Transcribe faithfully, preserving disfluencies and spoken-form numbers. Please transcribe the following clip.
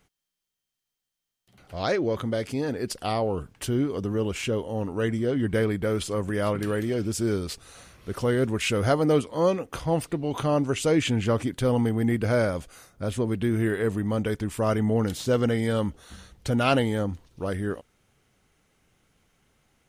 All right, welcome back in. It's hour two of the Realist Show on radio, your daily dose of reality radio. This is the Clay Edwards Show. Having those uncomfortable conversations y'all keep telling me we need to have. That's what we do here every Monday through Friday morning, seven a.m. to nine a.m. right here